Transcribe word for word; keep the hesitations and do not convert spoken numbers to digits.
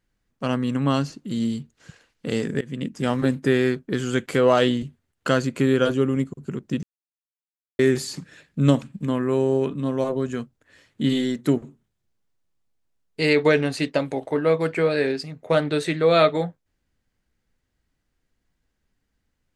para mí nomás y eh, definitivamente eso se quedó ahí, casi que era yo el único que lo utiliza. Es, no, no lo, no lo hago yo. ¿Y tú? Eh, bueno, sí, tampoco lo hago yo, de vez en cuando sí lo hago.